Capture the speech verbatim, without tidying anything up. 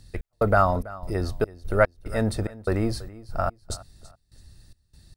The color balance is built directly into the L E Ds. Uh,